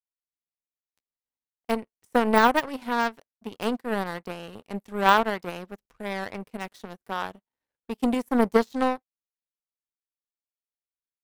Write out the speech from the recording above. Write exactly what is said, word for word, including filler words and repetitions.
And so now that we have the anchor in our day and throughout our day with prayer and connection with God, we can do some additional